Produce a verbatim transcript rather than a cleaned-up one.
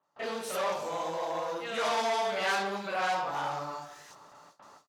Un sogno mi alumbraba